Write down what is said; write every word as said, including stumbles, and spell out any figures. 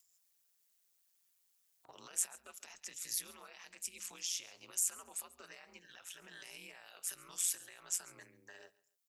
والله ساعات بفتح التلفزيون واي حاجه تيجي في وشي يعني، بس انا بفضل يعني الافلام اللي هي في النص، اللي هي مثلا من